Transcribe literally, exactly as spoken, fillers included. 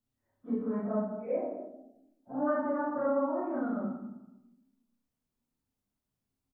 Que tu entra o quê? Ah, tem a prova amanhã.